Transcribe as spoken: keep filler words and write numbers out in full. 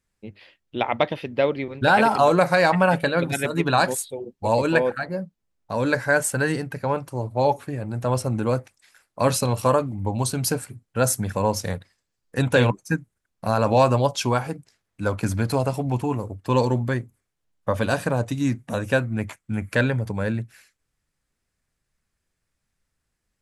لعبكه في الدوري وانت لا لا، عارف اقول ان لك حاجه يا عم، انا هكلمك بالسنه المدرب دي بيجي في النص بالعكس. وهقول لك والصفقات. حاجه هقول لك حاجه السنه دي انت كمان تتفوق فيها، ان انت مثلا دلوقتي ارسنال خرج بموسم صفري رسمي خلاص يعني. انت حلو. يونايتد على بعد ماتش واحد، لو كسبته هتاخد بطوله وبطوله اوروبيه. ففي الاخر هتيجي بعد كده نك- نتكلم، هتقوم قايل لي